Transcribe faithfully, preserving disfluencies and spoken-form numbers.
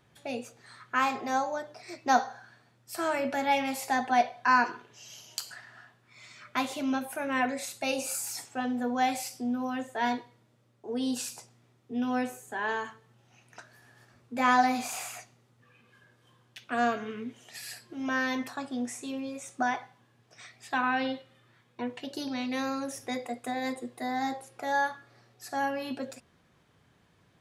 face. I know what, no, sorry, but I messed up, but, um, I came up from outer space from the west, north, and east, north, uh, Dallas. Um, I'm talking serious, but sorry. I'm picking my nose. Da, da, da, da, da, da. Sorry, but.